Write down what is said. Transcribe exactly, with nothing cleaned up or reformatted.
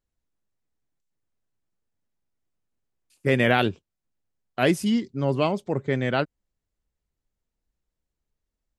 General. Ahí sí nos vamos por general.